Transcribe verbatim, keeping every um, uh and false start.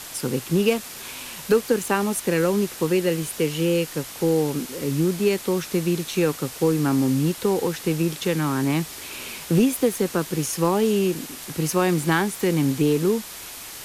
Sove knjige. Doktor Samo Skralovnik, povedali ste že, kako Judje to številčijo, kako imamo mi to oštevilčeno, a ne? Vi ste se pa pri, svoji, pri svojem znanstvenem delu